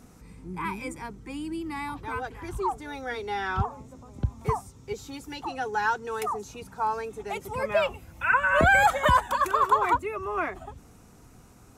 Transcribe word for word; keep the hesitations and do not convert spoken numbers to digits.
Mm-hmm. That is a baby Nile crocodile. Now what Chrissy's doing right now is, is she's making a loud noise and she's calling to them it's to working. Come out. Ah, do it more, do it more.